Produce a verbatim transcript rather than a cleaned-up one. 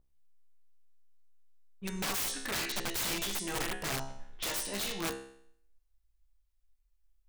You must agree to the changes noted above, just as you would